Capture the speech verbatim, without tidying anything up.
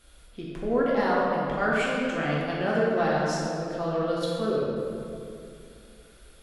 He poured out and partially drank another glass of the colourless fluid.